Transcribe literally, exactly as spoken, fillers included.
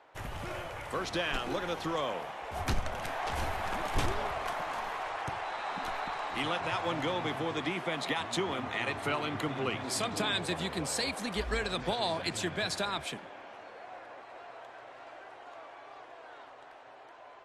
First down, looking to throw. He let that one go before the defense got to him, and it fell incomplete. Sometimes if you can safely get rid of the ball, it's your best option.